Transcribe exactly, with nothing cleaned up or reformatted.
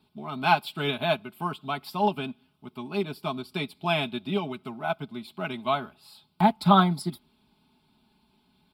More on that straight ahead, but first, Mike Sullivan with the latest on the state's plan to deal with the rapidly spreading virus. At times, it